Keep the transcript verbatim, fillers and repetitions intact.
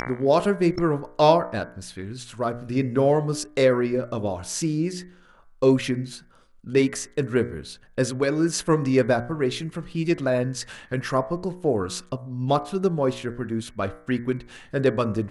The water vapor of our atmosphere is derived from the enormous area of our seas, oceans, lakes and rivers, as well as from the evaporation from heated lands and tropical forests of much of the moisture produced by frequent and abundant